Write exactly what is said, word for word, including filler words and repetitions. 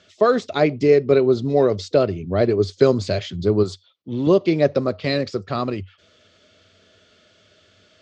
First I did, but it was more of studying, right? It was film sessions. It was looking at the mechanics of comedy.